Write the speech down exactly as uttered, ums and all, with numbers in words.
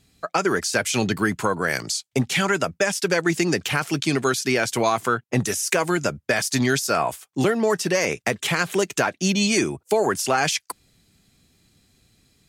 or other exceptional degree programs. Encounter the best of everything that Catholic University has to offer and discover the best in yourself. Learn more today at catholic.edu forward slash